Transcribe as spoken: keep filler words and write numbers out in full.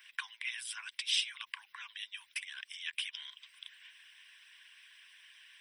ikaongeza tishio la programu ya nyuklia ya Kim.